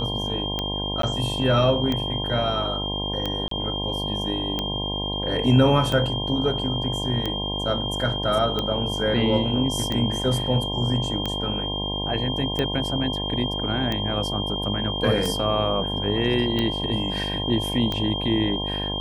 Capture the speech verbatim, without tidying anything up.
posso dizer, assistir algo e ficar, é, como eu posso dizer, é, e não achar que tudo aquilo tem que ser, sabe, descartado, dar um zero logo, não, Sim, porque tem que sim. ser os pontos positivos também. A gente tem que ter pensamento crítico, né? Em relação a tudo. Também não pode É, só ver e, isso. e fingir que